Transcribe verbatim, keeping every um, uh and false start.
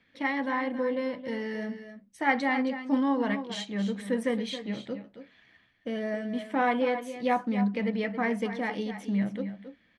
Hikâye dair böyle, eee, sadece, hani, konu olarak işliyorduk, sözel işliyorduk. Eee, bir faaliyet yapmıyorduk ya da bir yapay zekâ eğitmiyorduk.